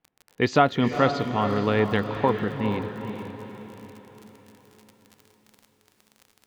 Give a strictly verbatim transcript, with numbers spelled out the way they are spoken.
They sought to impress upon Relay their corporate need.